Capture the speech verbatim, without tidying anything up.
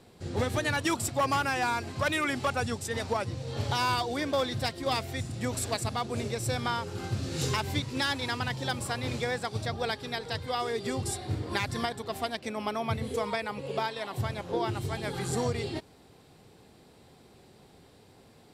Umefanya na Jux kwa maana ya kwa nini ulimpata Jux ile kwaje? Ah, uh, wimbo ulitakiwa afit Jux kwa sababu ningesema afit nani na maana kila msanii ningeweza kuchagua, lakini alitakiwa awe Jux na hatimaye tukafanya kinoma noma. Ni mtu ambaye namkubali, anafanya poa, anafanya vizuri.